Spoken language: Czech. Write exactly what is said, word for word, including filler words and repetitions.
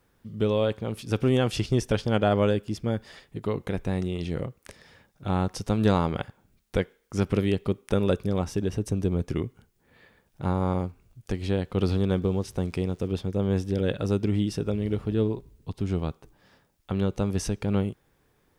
bylo, jak nám, za první nám všichni strašně nadávali, jaký jsme jako kreténi, že jo. A co tam děláme? Tak za prvý jako ten let měl asi deset centimetrů. A takže jako rozhodně nebyl moc tenkej na to, aby jsme tam jezdili. A za druhý se tam někdo chodil otužovat. A měl tam vysekaný